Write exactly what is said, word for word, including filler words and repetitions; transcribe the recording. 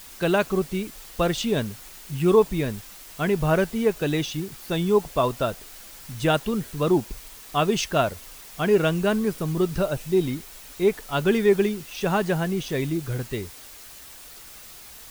कलाकृती Persian, European आणि भारतीय कलेशी संयोग पावतात, ज्यातून स्वरूप, आविष्कार आणि रंगांनी समृद्ध असलेली एक आगळीवेगळी शहाजहानी शैली घडते.